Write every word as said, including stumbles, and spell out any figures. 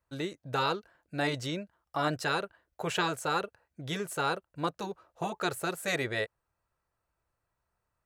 ಲಿ ದಾಲ್, ನೈಜೀನ್, ಆಂಚಾರ್, ಖುಶಾಲ್ sir, Gill sir ಮತ್ತು ಹೋಕರ್ಸರ್ ಸೇರಿವೆ.